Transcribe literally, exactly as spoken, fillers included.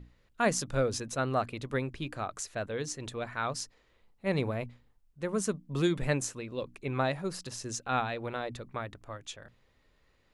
I suppose it's unlucky to bring peacock's feathers into a house. Anyway, there was a blue pencil-y look in my hostess's eye when I took my departure.